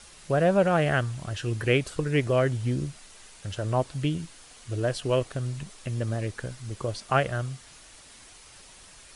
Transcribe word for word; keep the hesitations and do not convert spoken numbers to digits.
Wherever I am, I shall gratefully regard you, and shall not be the less welcomed in America because I am